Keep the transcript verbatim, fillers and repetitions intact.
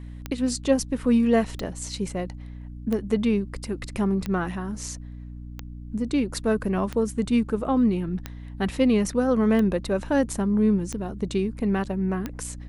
"It was just before you left us," she said, "that the Duke took to coming to my house." The Duke spoken of was the Duke of Omnium, and Phineas well remembered to have heard some rumours about the Duke and Madame Max.